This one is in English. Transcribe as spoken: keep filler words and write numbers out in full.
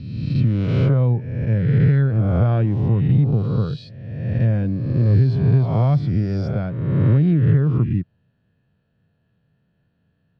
show care and value for people first. And you know, his his philosophy is that when you care for people,